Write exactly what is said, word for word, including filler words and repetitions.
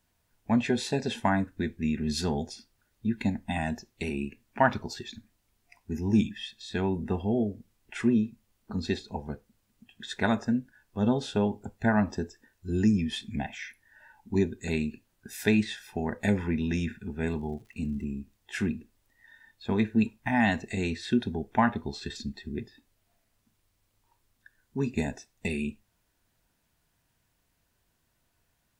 Once you're satisfied with the result, you can add a particle system with leaves. So the whole tree consists of a skeleton, but also a parented leaves mesh with a face for every leaf available in the tree. So if we add a suitable particle system to it, we get a